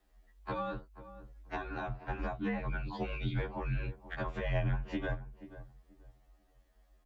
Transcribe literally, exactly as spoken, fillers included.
ก็อันดับอันดับแรกมันคงหนีไม่พ้นกาแฟนะที่แบบ